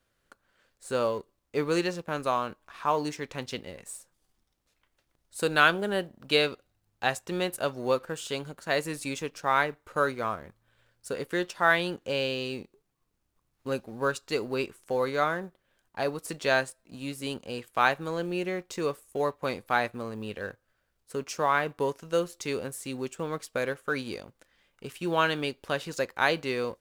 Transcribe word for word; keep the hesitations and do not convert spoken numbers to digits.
So it really just depends on how loose your tension is. So now I'm going to give estimates of what crocheting hook sizes you should try per yarn. So if you're trying a like worsted weight four yarn, I would suggest using a five millimeter to a four point five millimeter. So try both of those two and see which one works better for you. If you want to make plushies like I do,